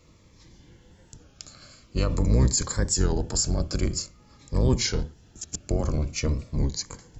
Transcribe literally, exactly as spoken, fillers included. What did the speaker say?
Я бы мультик хотела посмотреть, но лучше порно чем мультик.